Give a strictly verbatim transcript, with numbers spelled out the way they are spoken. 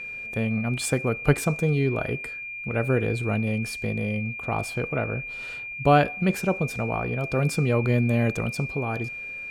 thing. I'm just like, look, pick something you like, whatever it is, running, spinning, CrossFit, whatever, but mix it up once in a while, you know, throw in some yoga in there, throw in some Pilates.